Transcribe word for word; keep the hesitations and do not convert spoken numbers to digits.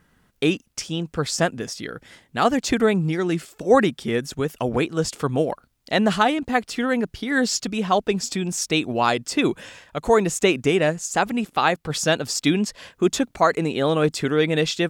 eighteen percent this year. Now they're tutoring nearly forty kids with a waitlist for more. And the high-impact tutoring appears to be helping students statewide, too. According to state data, seventy-five percent of students who took part in the Illinois Tutoring Initiative